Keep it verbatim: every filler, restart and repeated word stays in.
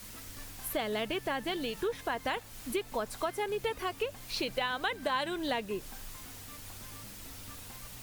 স্যালাডে তাজা লেটুস পাতার যে কচকচানিটা থাকে সেটা আমার দারুণ লাগে।